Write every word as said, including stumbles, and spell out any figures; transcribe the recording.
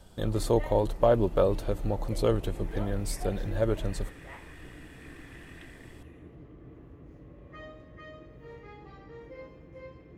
in the so-called Bible Belt have more conservative opinions than inhabitants of